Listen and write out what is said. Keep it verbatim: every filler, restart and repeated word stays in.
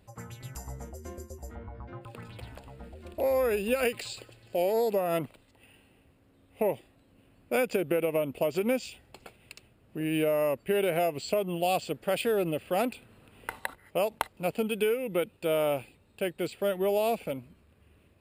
Oh, yikes. Hold on. Oh, that's a bit of unpleasantness. We uh, appear to have a sudden loss of pressure in the front. Well, nothing to do but uh, take this front wheel off and